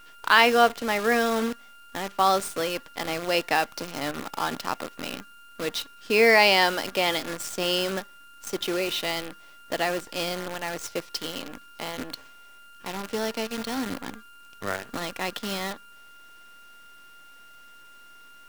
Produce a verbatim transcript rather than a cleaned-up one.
I go up to my room, and I fall asleep, and I wake up to him on top of me, which here I am again in the same situation that I was in when I was fifteen, and I don't feel like I can tell anyone. Right. Like, I can't.